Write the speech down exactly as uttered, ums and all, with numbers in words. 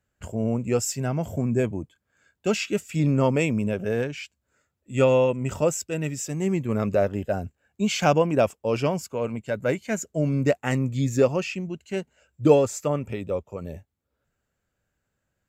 خوند یا سینما خونده بود، داشت یه فیلمنامه‌ای مینوشت یا میخواست بنویسه، نمیدونم دقیقاً. این شبا میرفت آژانس کار میکرد و یکی از عمده انگیزه هاش این بود که داستان پیدا کنه.